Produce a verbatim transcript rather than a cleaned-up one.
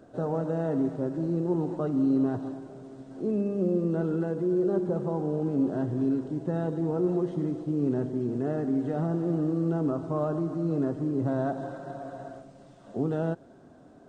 وذلك دين القيمة إن الذين كفروا من أهل الكتاب والمشركين في نار جهنم خالدين فيها أولئك